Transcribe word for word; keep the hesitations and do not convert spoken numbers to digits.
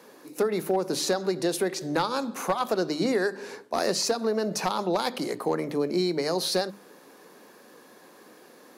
thirty-fourth Assembly District's Nonprofit of the Year by Assemblyman Tom Lackey, according to an email sent